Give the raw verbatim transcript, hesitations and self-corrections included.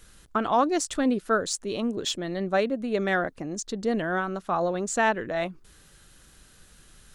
On August twenty-first, the Englishmen invited the Americans to dinner on the following Saturday.